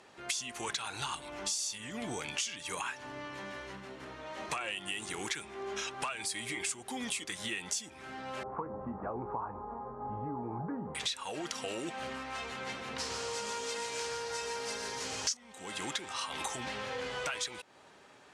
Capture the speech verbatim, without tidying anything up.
劈波斩浪，行稳致远。百年邮政，伴随运输工具的演进，奋起扬帆，勇立潮头。中国邮政航空诞生于